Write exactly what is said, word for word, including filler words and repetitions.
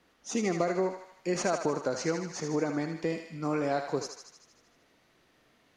Sin embargo, esa aportación seguramente no le ha costado